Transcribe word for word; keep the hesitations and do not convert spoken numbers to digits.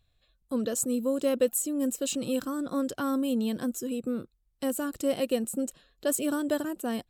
um das Niveau der Beziehungen zwischen Iran und Armenien anzuheben. Er sagte ergänzend, dass Iran bereit sei,